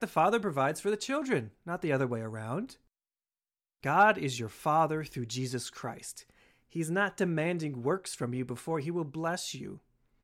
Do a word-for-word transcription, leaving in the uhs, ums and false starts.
The father provides for the children, not the other way around. God is your Father through Jesus Christ. He's not demanding works from you before he will bless you.